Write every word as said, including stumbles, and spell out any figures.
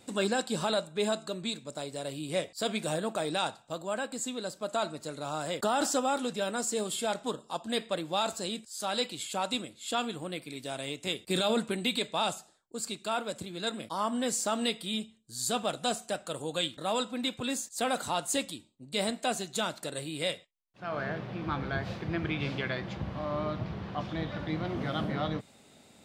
महिला की हालत बेहद गंभीर बताई जा रही है। सभी घायलों का इलाज फगवाड़ा के सिविल अस्पताल में चल रहा है। कार सवार लुधियाना से होशियारपुर अपने परिवार सहित साले की शादी में शामिल होने के लिए जा रहे थे कि रावलपिंडी के पास उसकी कार व थ्री व्हीलर में आमने सामने की जबरदस्त टक्कर हो गई। रावलपिंडी पुलिस सड़क हादसे की गहनता से जांच कर रही है। क्या हुआ है, की मामला है, कितने मरीज इंजर्ड है? अपने तकरीबन ग्यारह